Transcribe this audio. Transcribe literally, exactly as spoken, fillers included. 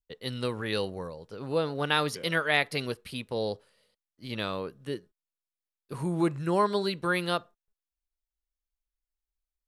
in the real world. When when I was yeah. interacting with people, you know, the who would normally bring up